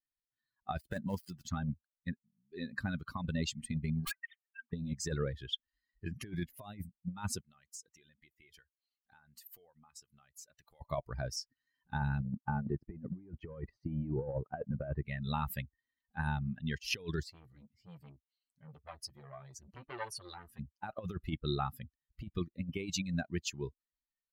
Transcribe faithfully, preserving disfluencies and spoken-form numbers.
I've spent most of the time in, in kind of a combination between being and being exhilarated. It included five massive nights at the Olympia Theatre and four massive nights at the Cork Opera House. Um, and it's been a real joy to see you all out and about again, laughing, um, and your shoulders heaving, heaving, and the whites of your eyes, and people also laughing at other people laughing, people engaging in that ritual